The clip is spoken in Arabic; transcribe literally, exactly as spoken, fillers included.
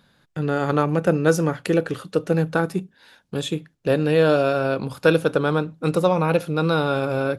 انا انا عامه لازم احكي لك الخطه التانية بتاعتي، ماشي، لان هي مختلفه تماما. انت طبعا عارف ان انا